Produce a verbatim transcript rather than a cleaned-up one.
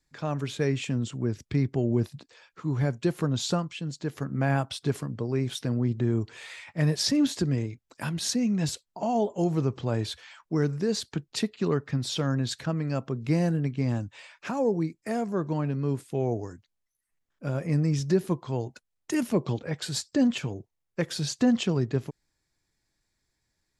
conversations with people with who have different assumptions, different maps, different beliefs than we do. And it seems to me, I'm seeing this all over the place where this particular concern is coming up again and again. How are we ever going to move forward uh, in these difficult, difficult, existential, existentially difficult